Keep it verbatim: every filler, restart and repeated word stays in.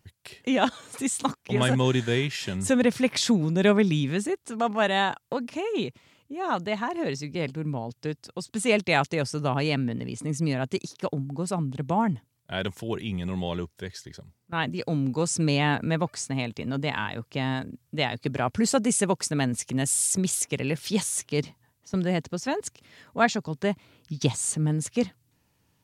Ja, de snakker jo så, som refleksjoner over livet sitt. Man bare, ok, ja, det her høres jo ikke helt normalt ut. Og spesielt det at de også da har hjemmeundervisning som gjør at de ikke omgås andre barn. Nei, de får ingen normal oppvekst, liksom. Nei, de omgås med, med voksne hele tiden, og det er, jo ikke, det er jo ikke bra. Pluss at disse voksne menneskene smisker eller fjesker, som det heter på svensk, og er såkalte yes-mennesker.